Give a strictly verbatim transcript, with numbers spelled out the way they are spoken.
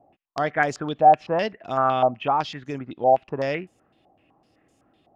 All right, guys. So with that said, um, Josh is going to be off today.